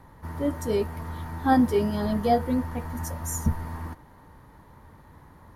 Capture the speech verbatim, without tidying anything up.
They take hunting and gathering practices.